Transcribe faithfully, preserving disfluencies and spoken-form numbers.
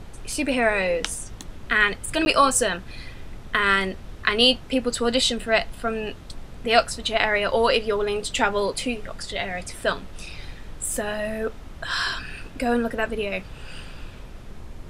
superheroes, and it's going to be awesome, and I need people to audition for it from the Oxfordshire area, or if you're willing to travel to the Oxfordshire area to film. So um, go and look at that video.